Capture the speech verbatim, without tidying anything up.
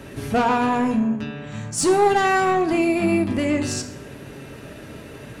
Fine, soon I'll leave this